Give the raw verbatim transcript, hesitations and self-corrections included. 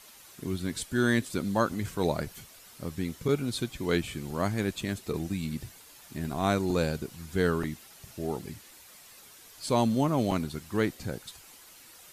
It was an experience that marked me for life, of being put in a situation where I had a chance to lead, and I led very poorly. Psalm one oh one is a great text.